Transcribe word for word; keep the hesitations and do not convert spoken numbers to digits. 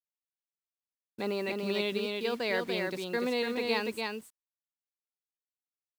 Many in the Many community, in the community feel they are being discriminated, discriminated against, against